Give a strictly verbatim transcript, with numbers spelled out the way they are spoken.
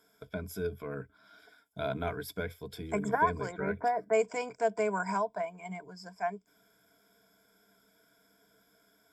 offensive or, uh, not respectful to you and your family, Exactly. They correct? th they think that they were helping, and it was offen